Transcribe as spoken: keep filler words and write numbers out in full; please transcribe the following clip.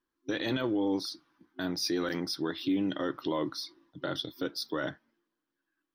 The inner walls and ceilings were hewn oak logs, about a foot square.